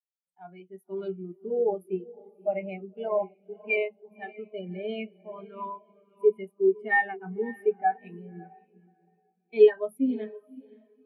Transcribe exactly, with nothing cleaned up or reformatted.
a veces con el Bluetooth, si por ejemplo tú quieres usar tu teléfono, si se escucha la música en, el, en la bocina,